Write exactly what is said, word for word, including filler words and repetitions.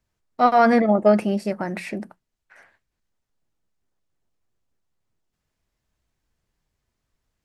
哦，那种我都挺喜欢吃的。